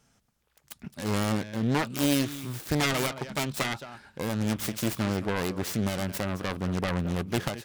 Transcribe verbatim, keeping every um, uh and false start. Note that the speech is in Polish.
No i w finale Jakub Tańca mnie przycisnął, jego, jego silne ręce naprawdę nie dały mi oddychać.